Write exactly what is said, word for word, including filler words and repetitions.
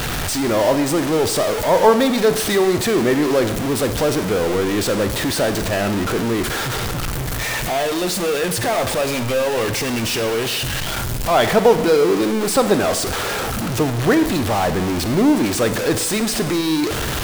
So, you know, all these like little, or, or maybe that's the only two. Maybe it, like, it was like Pleasantville, where you just had like two sides of town and you couldn't leave. I listen to, it's kind of Pleasantville or Truman Show-ish. All right, a couple, uh, something else. The rapey vibe in these movies, like, it seems to be